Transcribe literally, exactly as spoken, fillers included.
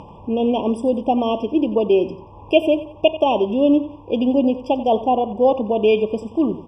nonna am soodi tamate ɗiɗi boɗeeje kese pettaade jooni eɗi ngoni caggal carotte gooto boɗeejo kese fulɓe